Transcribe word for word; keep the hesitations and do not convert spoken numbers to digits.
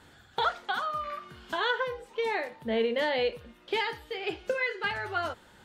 I'm scared. Nighty night. Can't see. Where's my remote?